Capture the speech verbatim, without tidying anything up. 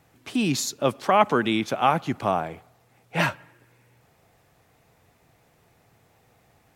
piece of property to occupy. Yeah.